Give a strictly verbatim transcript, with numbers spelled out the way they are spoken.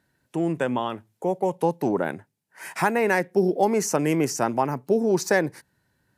tuntemaan koko totuuden. Hän ei näitä puhu omissa nimissään, vaan hän puhuu sen,